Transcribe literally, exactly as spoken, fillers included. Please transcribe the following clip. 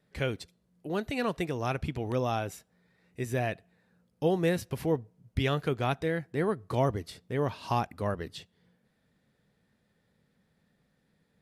Coach, one thing I don't think a lot of people realize is that Ole Miss, before Bianco got there, they were garbage. They were hot garbage.